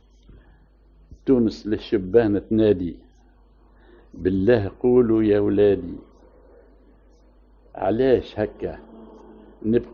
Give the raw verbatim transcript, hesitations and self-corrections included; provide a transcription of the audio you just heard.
تونس للشبان تنادي بالله قولوا يا ولادي علاش هكا نبكي